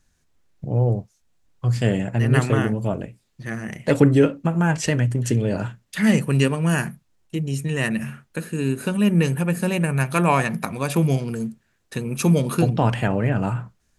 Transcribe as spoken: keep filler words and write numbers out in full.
โอ้โอเคอันนี้ไม่เคยแนะนำมากรู้มาก่อนเลยใช่แต่คนเยอะมากๆใช่ไหมจริงๆเลยเหรอใช่คนเยอะมากๆที่ดิสนีย์แลนด์เนี่ยก็คือเครื่องเล่นหนึ่งถ้าเป็นเครื่องเล่นดังๆก็รออย่างต่ำก็ชั่วโมงหนึ่งถึงชั่วโมงครึ่ง ผมต่อแถวเนี่ยเหรอ